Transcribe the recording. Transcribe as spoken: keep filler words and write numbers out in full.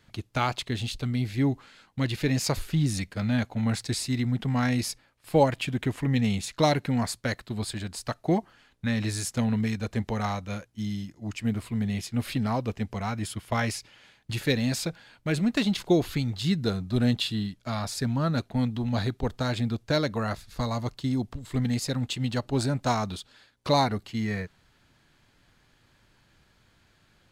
que tática, a gente também viu uma diferença física, né? Com o Manchester City muito mais forte do que o Fluminense. Claro que um aspecto você já destacou, né? Eles estão no meio da temporada e o time do Fluminense no final da temporada, isso faz diferença, mas muita gente ficou ofendida durante a semana quando uma reportagem do Telegraph falava que o Fluminense era um time de aposentados. Claro que é